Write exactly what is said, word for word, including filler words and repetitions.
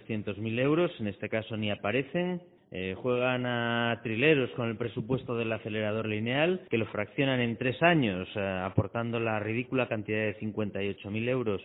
trescientos mil euros, en este caso ni aparecen. Eh, juegan a trileros con el presupuesto del acelerador lineal, que lo fraccionan en tres años, eh, aportando la ridícula cantidad de cincuenta y ocho mil euros